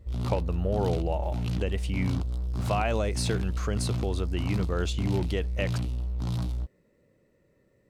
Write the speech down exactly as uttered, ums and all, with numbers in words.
called the moral law, that if you violate certain principles of the universe, you will get X.